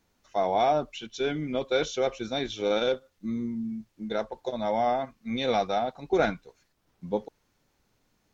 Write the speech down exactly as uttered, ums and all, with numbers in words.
chwała, przy czym no też trzeba przyznać, że gra pokonała nie lada konkurentów, bo